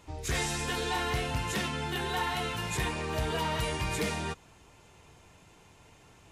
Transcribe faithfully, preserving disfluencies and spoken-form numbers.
Trip the line, trip the line, trip the line, trip.